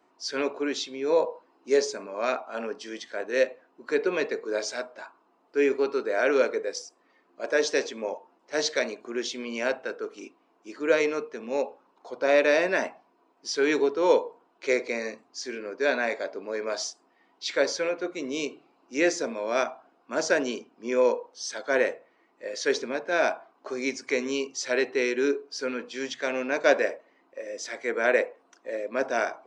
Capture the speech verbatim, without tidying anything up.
その苦しみをイエス様はあの十字架で受け止めてくださったということであるわけです。私たちも確かに苦しみにあったとき、いくら祈っても答えられない、そういうことを経験するのではないかと思います。しかしその時にイエス様はまさに身を裂かれ、そしてまた釘付けにされているその十字架の中で叫ばれ、また